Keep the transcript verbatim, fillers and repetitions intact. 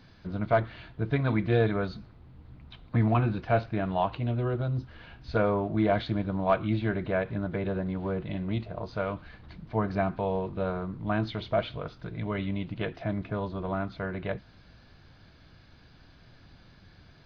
And in fact, the thing that we did was we wanted to test the unlocking of the ribbons, so we actually made them a lot easier to get in the beta than you would in retail. So, for example, the Lancer Specialist, where you need to get ten kills with a Lancer to get